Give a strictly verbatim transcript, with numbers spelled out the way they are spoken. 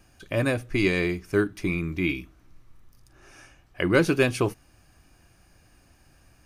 N F P A thirteen D. A residential